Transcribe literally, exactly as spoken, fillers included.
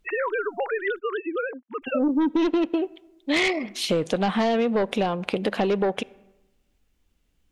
সে তো না হয় আমি বকলাম, কিন্তু খালি বকলাম